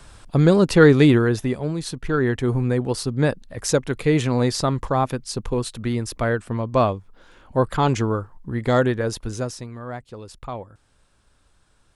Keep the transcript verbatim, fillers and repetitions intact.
A military leader is the only superior to whom they will submit, except occasionally some prophet supposed to be inspired from above, or conjurer regarded as possessing miraculous power.